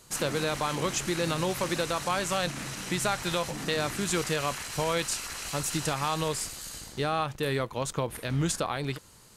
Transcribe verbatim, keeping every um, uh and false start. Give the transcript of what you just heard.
Der will ja beim Rückspiel in Hannover wieder dabei sein. Wie sagte doch der Physiotherapeut Hans-Dieter Harnus, ja, der Jörg Roskopf, er müsste eigentlich